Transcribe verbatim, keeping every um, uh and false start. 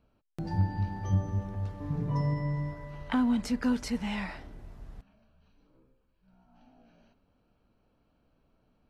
I want to go to there.